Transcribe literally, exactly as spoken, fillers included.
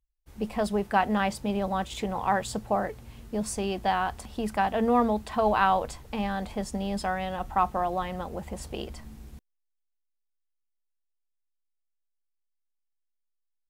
because we've got nice medial longitudinal arch support, you'll see that he's got a normal toe out and his knees are in a proper alignment with his feet.